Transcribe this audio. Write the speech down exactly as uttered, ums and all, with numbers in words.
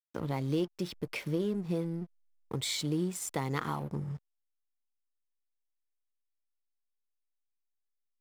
oder leg dich bequem hin und schließ deine Augen.